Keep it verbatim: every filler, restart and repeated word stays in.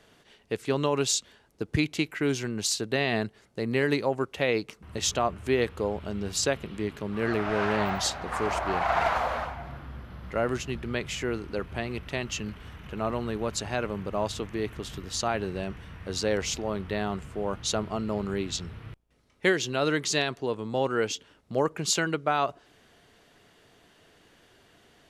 If you'll notice, the P T Cruiser and the sedan, they nearly overtake a stopped vehicle, and the second vehicle nearly rear ends the first vehicle. Drivers need to make sure that they're paying attention to not only what's ahead of them, but also vehicles to the side of them as they are slowing down for some unknown reason. Here's another example of a motorist more concerned about